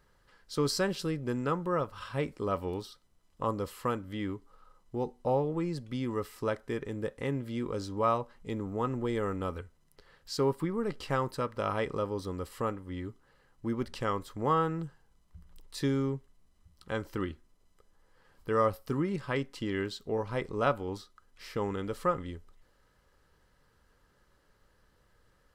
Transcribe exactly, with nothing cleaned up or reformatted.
So essentially, the number of height levels on the front view will always be reflected in the end view as well in one way or another. So if we were to count up the height levels on the front view, we would count one, two, and three. There are three height tiers or height levels shown in the front view.